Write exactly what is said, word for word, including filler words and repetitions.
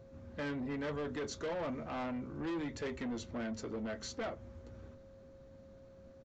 and he never gets going on really taking his plan to the next step.